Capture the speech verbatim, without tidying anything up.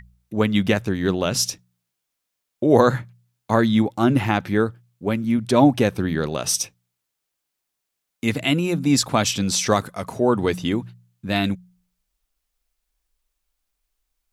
when you get through your list? Or are you unhappier when you don't get through your list? If any of these questions struck a chord with you, then